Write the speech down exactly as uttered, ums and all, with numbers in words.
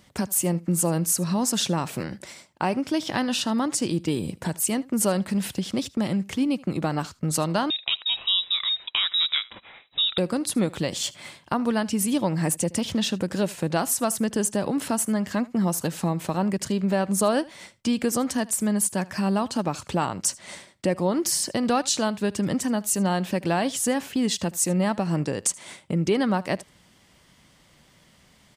Patienten sollen zu Hause schlafen. Eigentlich eine charmante Idee. Patienten sollen künftig nicht mehr in Kliniken übernachten, sondern irgend möglich. Ambulantisierung heißt der technische Begriff für das, was mittels der umfassenden Krankenhausreform vorangetrieben werden soll, die Gesundheitsminister Karl Lauterbach plant. Der Grund? In Deutschland wird im internationalen Vergleich sehr viel stationär behandelt. In Dänemark etwa